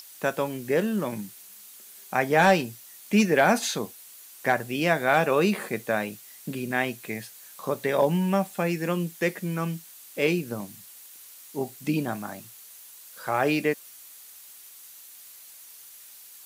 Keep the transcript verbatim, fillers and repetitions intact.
τα των γέλλων. Αγιάι, τι δράσω, καρδία γάρ όιχετάι, γυναίκες, χωτεόμμα φαϊδρον τέκνον έιδον. Ουκ δύναμαι, χάιρε